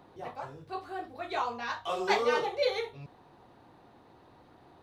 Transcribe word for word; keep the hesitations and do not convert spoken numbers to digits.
แต่ก็เพื่อเพื่อนกูก็ยอมนะแต่งงานทั้งที